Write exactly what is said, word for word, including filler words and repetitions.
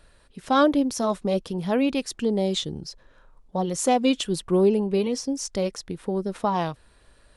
He found himself making hurried explanations, while a savage was broiling venison steaks before the fire.